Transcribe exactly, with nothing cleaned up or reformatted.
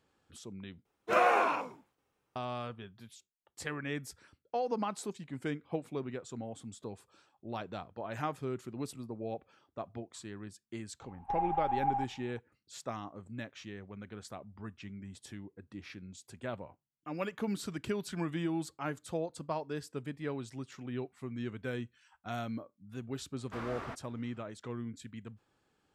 some new uh, Tyranids, all the mad stuff you can think. Hopefully we get some awesome stuff like that. But I have heard through the Whispers of the Warp that book series is coming. Probably by the end of this year, start of next year, when they're going to start bridging these two editions together. And when it comes to the Kill Team reveals, I've talked about this. The video is literally up from the other day. Um, the Whispers of the Warp are telling me that it's going to be the